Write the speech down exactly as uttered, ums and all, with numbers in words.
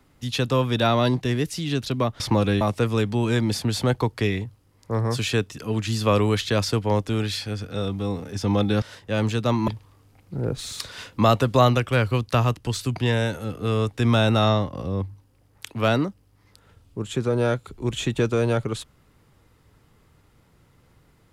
týče toho vydávání těch věcí, že třeba s mladý máte v labelu i, myslím, že jsme Koky, aha. což je O G z Varu, ještě já si ho pamatuju, když byl Izomardia. Já vím, že tam yes. máte plán takhle jako tahat postupně uh, ty jména uh, ven? Určitě, nějak, určitě to je nějak roz...